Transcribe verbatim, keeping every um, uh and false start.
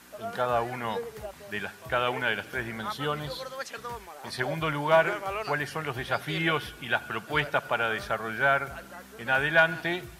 en cada, uno de las, cada una de las tres dimensiones. En segundo lugar, cuáles son los desafíos y las propuestas para desarrollar en adelante.